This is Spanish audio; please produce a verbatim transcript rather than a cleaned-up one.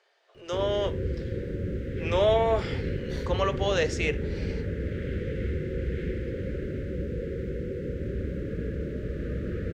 No, no, ¿cómo lo puedo decir?